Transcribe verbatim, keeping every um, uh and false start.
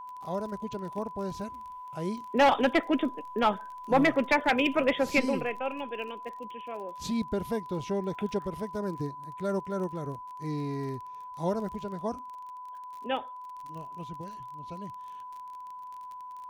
¿Ahora me escucha mejor? ¿Puede ser? ¿Ahí? No, no te escucho. No, vos me escuchás a mí porque yo siento sí. un retorno, pero no te escucho yo a vos. Sí, perfecto, yo lo escucho perfectamente. Claro, claro, claro. Eh, ¿Ahora me escucha mejor? No. No, no se puede, no sale.